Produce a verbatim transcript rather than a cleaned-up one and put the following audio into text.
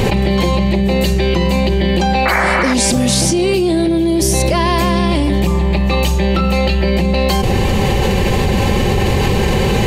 There's mercy in a new sky.